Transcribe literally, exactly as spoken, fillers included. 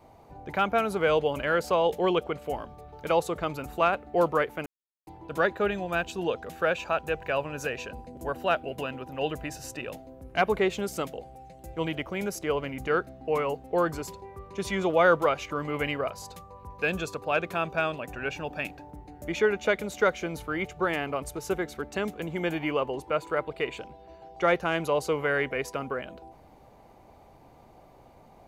The compound is available in aerosol or liquid form. It also comes in flat or bright finish. The bright coating will match the look of fresh, hot-dipped galvanization, where flat will blend with an older piece of steel. Application is simple. You'll need to clean the steel of any dirt, oil, or exist. Just use a wire brush to remove any rust. Then just apply the compound like traditional paint. Be sure to check instructions for each brand on specifics for temp and humidity levels best for application. Dry times also vary based on brand.